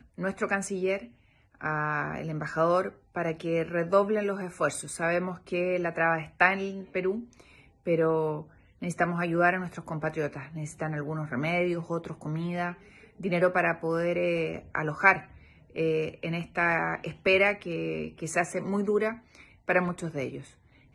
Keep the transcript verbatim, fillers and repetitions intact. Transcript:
nuestro canciller, al embajador, para que redoblen los esfuerzos. Sabemos que la traba está en Perú, pero necesitamos ayudar a nuestros compatriotas. Necesitan algunos remedios, otros comida, dinero para poder eh, alojar eh, en esta espera que, que se hace muy dura para muchos de ellos.